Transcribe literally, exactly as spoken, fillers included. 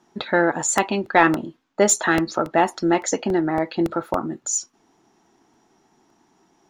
earned her a second Grammy, this time for Best Mexican American Performance.